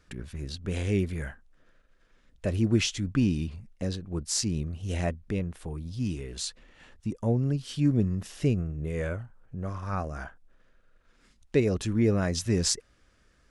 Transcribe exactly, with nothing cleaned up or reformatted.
of his behavior, that he wished to be, as it would seem he had been for years, the only human thing near Norhala. Failed to realize this,